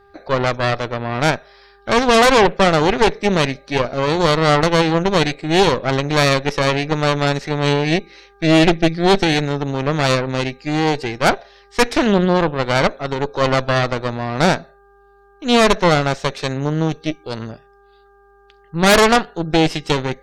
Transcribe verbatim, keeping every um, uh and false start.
കൊലപാതകമാണ്. അത് വളരെ എളുപ്പമാണ്. ഒരു വ്യക്തി മരിക്കുക, അതായത് വേറൊരാളുടെ കൈകൊണ്ട് മരിക്കുകയോ അല്ലെങ്കിൽ അയാൾക്ക് ശാരീരികമായി മാനസികമായി പീഡിപ്പിക്കുകയോ ചെയ്യുന്നത് മൂലം അയാൾ മരിക്കുകയോ ചെയ്താൽ സെക്ഷൻ മുന്നൂറ് പ്രകാരം അതൊരു കൊലപാതകമാണ്. ഇനി അടുത്തതാണ് സെക്ഷൻ മുന്നൂറ്റി ഒന്ന്. മരണം ഉദ്ദേശിച്ച വ്യക്തി